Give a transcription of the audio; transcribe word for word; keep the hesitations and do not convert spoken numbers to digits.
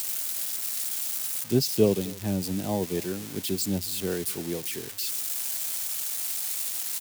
This building has an elevator which is necessary for wheelchairs.